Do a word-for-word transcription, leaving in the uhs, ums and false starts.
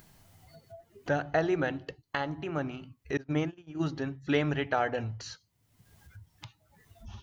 The element antimony is mainly used in flame retardants.